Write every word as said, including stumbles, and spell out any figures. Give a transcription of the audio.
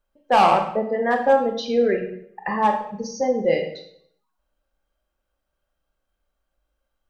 Thought that another meteorite had descended.